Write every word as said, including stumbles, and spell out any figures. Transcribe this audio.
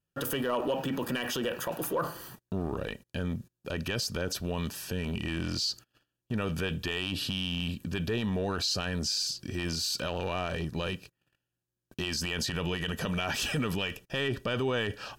to figure out what people can actually get in trouble for. Right. And I guess that's one thing is, you know, the day he, the day Moore signs his L O I, like, is the N C double A going to come knocking of like, hey, by the way,